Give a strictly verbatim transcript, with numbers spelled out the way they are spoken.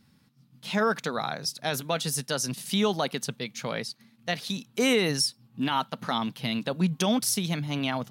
characterized, as much as it doesn't feel like it's a big choice, that he is not the prom king, that we don't see him hanging out with